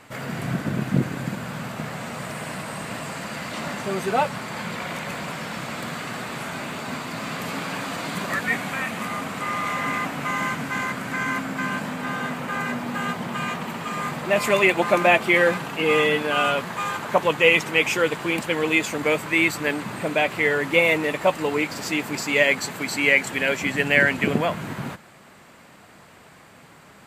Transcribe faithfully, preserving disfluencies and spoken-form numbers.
Close it up. And that's really it. We'll come back here in uh, a couple of days to make sure the queen's been released from both of these, and then come back here again in a couple of weeks to see if we see eggs. If we see eggs, we know she's in there and doing well.